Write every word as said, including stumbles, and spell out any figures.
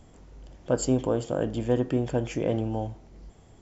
but Singapore is not A developing country any more